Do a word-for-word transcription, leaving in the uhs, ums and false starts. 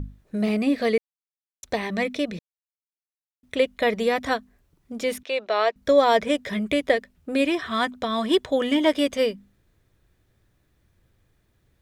मैंने गलती से स्पैमर के भेजे लिंक पर क्लिक कर दिया था, जिसके बाद तो आधे घंटे तक मेरे हाथ पाँव ही फूलने लगे थे।